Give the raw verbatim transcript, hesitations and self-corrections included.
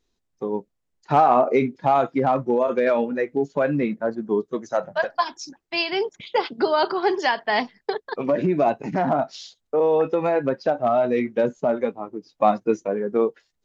तो था, एक था कि हाँ गोवा गया हूँ, लाइक वो फन नहीं था जो दोस्तों के साथ पर आता पेरेंट्स के साथ गोवा कौन जाता है? है। वही बात है ना। तो तो मैं बच्चा था, लाइक दस साल का था, कुछ पाँच दस साल का। तो